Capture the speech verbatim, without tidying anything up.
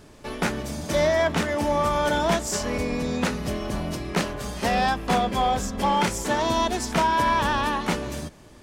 Everyone I see, half of us are satisfied.